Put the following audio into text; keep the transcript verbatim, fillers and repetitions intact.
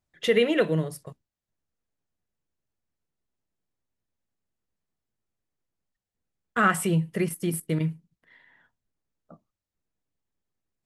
Ceremi lo conosco. Ah sì, tristissimi.